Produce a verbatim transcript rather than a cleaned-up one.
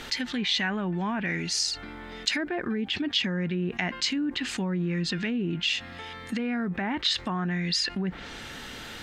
relatively shallow waters. Turbot reach maturity at two to four years of age. They are batch spawners with